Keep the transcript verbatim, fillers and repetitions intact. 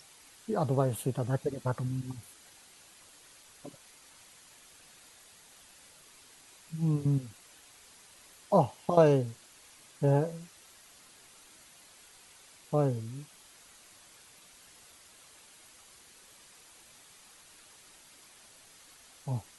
アドバイスいただければと思います。うん。あ、はい。え、はい。あ、